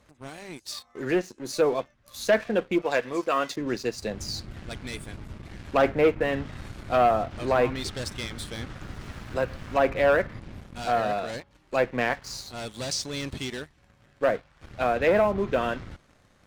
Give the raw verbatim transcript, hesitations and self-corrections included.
Right. Res so a section of people had moved on to Resistance. Like Nathan. Like Nathan. Uh, of like Mommy's Best Games fame. Let, like Eric. Uh, uh, Eric, right. Like Max. Uh, Leslie and Peter. Right. Uh, they had all moved on.